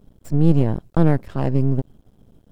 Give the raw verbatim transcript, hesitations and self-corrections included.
Media, unarchiving the